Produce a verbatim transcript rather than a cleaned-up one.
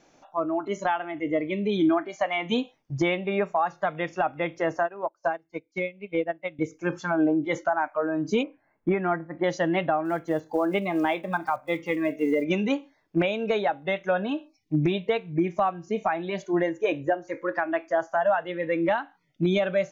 Notice రావడం అయితే జరిగింది. ఈ నోటీస్ అనేది జేఎన్టీయూ ఫాస్ట్ అప్డేట్స్ లో అప్డేట్ చేశారు. ఒకసారి చెక్ చేయండి, లేదంటే డిస్క్రిప్షన్ లో లింక్ ఇస్తాను, అక్కడ నుంచి ఈ నోటిఫికేషన్ ని డౌన్లోడ్ చేసుకోండి. నేను నైట్ మనకు అప్డేట్ చేయడం అయితే జరిగింది. మెయిన్ గా ఈ అప్డేట్ లోని BTech B Pharmacy final year students కి ఎగ్జామ్స్ ఎప్పుడు కండక్ట్ చేస్తారు, అదే విధంగా నియర్ బై